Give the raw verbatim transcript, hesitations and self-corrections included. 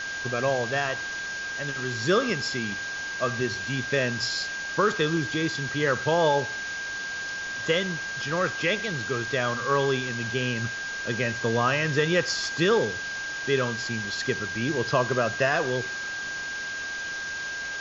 about all of that and the resiliency of this defense. First, they lose Jason Pierre-Paul. Then Janoris Jenkins goes down early in the game against the Lions, and yet still they don't seem to skip a beat. We'll talk about that. We'll